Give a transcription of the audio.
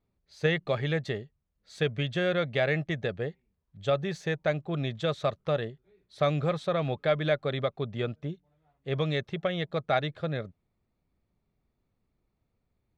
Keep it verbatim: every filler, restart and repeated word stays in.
ସେ କହିଲେ ଯେ ସେ ବିଜୟର ଗ୍ୟାରେଣ୍ଟି ଦେବେ ଯଦି ସେ ତାଙ୍କୁ ନିଜ ସର୍ତ୍ତରେ ସଂଘର୍ଷର ମୁକାବିଲା କରିବାକୁ ଦିଅନ୍ତି ଏବଂ ଏଥିପାଇଁ ଏକ ତାରିଖ ନିର୍ଦ୍ଧାରଣ କରନ୍ତି ।